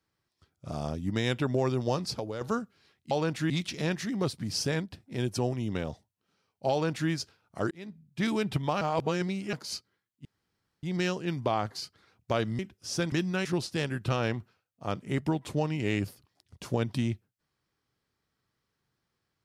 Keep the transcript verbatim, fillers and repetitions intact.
Uh, you may enter more than once. However, all entry, each entry must be sent in its own email. All entries are in, due into my Miami X email inbox by mid, midnight Central Standard Time on April twenty-eighth, twenty